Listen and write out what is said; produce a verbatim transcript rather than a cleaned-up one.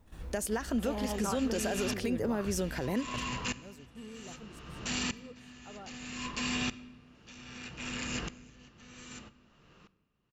das Lachen wirklich gesund ist. Also es klingt immer wie so ein Kalender.